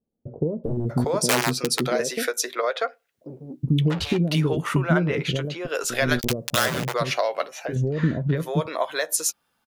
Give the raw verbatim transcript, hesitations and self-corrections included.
Kurs, also sind so dreißig, vierzig Leute. Die, die Hochschule, an der ich studiere, ist relativ klein und überschaubar. Das heißt, wir wurden auch letztes